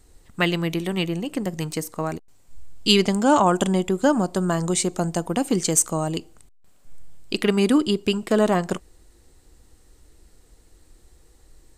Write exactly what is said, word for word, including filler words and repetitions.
మళ్ళీ మిడిల్లో నీడిల్ని కిందకి దించేసుకోవాలి. ఈ విధంగా ఆల్టర్నేటివ్గా మొత్తం మ్యాంగో షేప్ అంతా కూడా ఫిల్ చేసుకోవాలి. ఇక్కడ మీరు ఈ పింక్ కలర్ యాంకర్